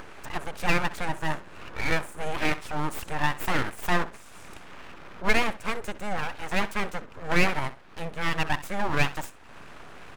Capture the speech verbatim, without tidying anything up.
of the geometry of the, of the actual spit itself. So what I tend to do is I tend to write it in gear number two, where I just